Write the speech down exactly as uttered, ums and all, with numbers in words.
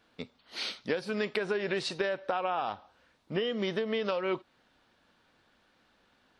예수님께서 이르시되 딸아 네 믿음이 너를